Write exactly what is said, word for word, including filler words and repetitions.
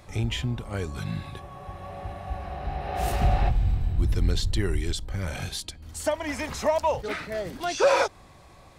ancient island with a mysterious past. Somebody's in trouble! Okay. My God.